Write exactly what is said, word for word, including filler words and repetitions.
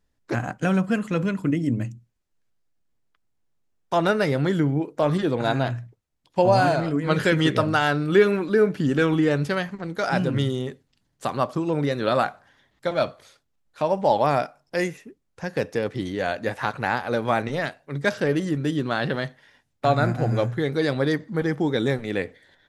อ่าแล้วแล้วเพื่อนแล้วเพื่อนคุณได้ยินไหมตอนนั้นน่ะยังไม่รู้ตอนที่อยู่ตรงอ่านั้นน่ะเพอ๋อราะว่ายังไม่รู้ยังไม่ได้มันเคยมีคุยกันตำนานเรื่องเรื่องผีในโรงเรียนใช่ไหมมันก็อืมอาจจะมีสำหรับทุกโรงเรียนอยู่แล้วล่ะก็แบบเขาก็บอกว่าเอ้ยถ้าเกิดเจอผีอ่ะอย่าทักนะอะไรประมาณเนี้ยมันก็เคยได้ยินได้ยินมาใช่ไหมตออ่านนั้นผอ่ามกับเพื่อนก็ยังไม่ได้ไม่ได้พูดกันเรื่องนี้เลย